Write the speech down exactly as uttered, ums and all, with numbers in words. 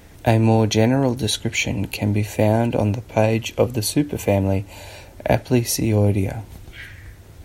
A more general description can be found on the page of the superfamily Aplysioidea.